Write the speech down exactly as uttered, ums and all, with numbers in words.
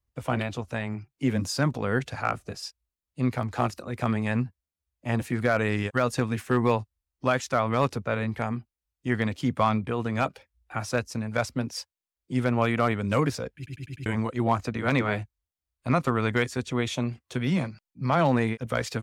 the financial thing even simpler to have this income constantly coming in. And if you've got a relatively frugal lifestyle relative to that income, you're going to keep on building up assets and investments, even while you don't even notice it, doing what you want to do anyway. And that's a really great situation to be in. My only advice to